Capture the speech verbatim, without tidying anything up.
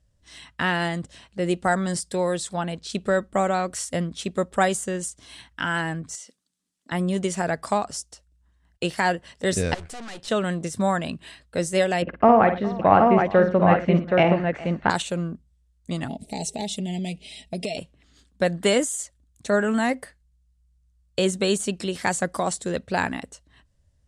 And the department stores wanted cheaper products and cheaper prices. And I knew this had a cost. It had, there's, yeah. I told my children this morning, because they're like, oh, I just oh, bought oh, these turtlenecks in, turtlenecks in fashion, you know, fast fashion. And I'm like, okay, but this turtleneck is basically has a cost to the planet.